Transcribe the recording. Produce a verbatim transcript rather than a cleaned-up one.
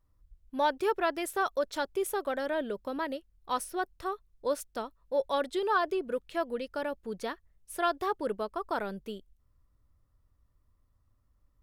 ମଧ୍ୟପ୍ରଦେଶ ଓ ଛତିଶଗଡ଼ର ଲୋକମାନେ ଅଶ୍ୱତ୍ଥ, ଓସ୍ତ ଓ ଅର୍ଜୁନ ଆଦି ବୃକ୍ଷଗୁଡ଼ିକର ପୂଜା ଶ୍ରଦ୍ଧାପୂର୍ବକ କରନ୍ତି ।